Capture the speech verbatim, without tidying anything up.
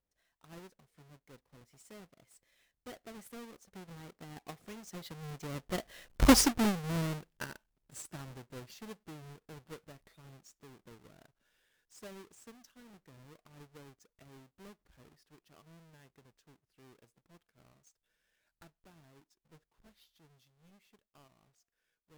I was offering a good quality service. But there are still lots of people out there offering social media that possibly weren't at the standard they should have been or that their clients thought they were. So some time ago I wrote a blog post, which I'm now going to talk through as the podcast, about the questions you should ask when